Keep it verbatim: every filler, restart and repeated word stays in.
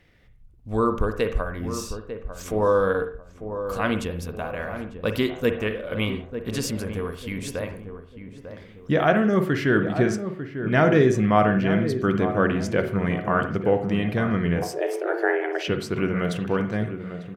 were birthday parties, were birthday parties for for climbing gyms at that era. Like it, like they, I mean, it just seems like they were a huge thing. They were a huge thing. Yeah, I don't know for sure because for sure, nowadays in modern gyms, birthday parties definitely aren't the bulk of the income. I mean, it's it's the recurring memberships that are the most important thing.